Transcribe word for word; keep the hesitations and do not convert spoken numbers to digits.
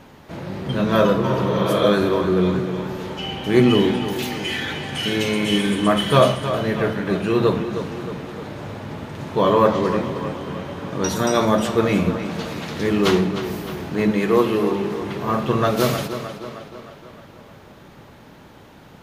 Gangadhar college road వీళ్ళు ఈ మట్కా అనేటటువంటి జూదంకు అలవాటు పడి వ్యసనంగా మార్చుకొని వీళ్ళు దీన్ని ఈరోజు ఆడుతున్నాక